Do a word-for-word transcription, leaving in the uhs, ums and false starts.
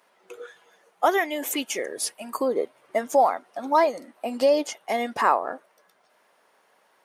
Other new features included Inform, Enlighten, Engage, and Empower.